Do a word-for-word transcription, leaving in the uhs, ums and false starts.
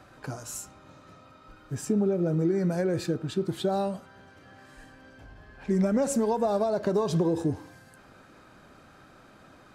כעס. ושימו לב למילים האלה שפשוט אפשר להינמס מרוב האהבה לקדוש ברוך הוא.